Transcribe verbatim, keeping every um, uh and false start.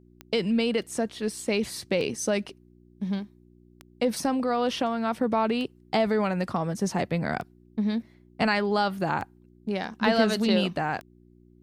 it made it such a safe space. Like, mm-hmm. if some girl is showing off her body, everyone in the comments is hyping her up. Mm-hmm. And I love that. Yeah, I love it too. Because we need that.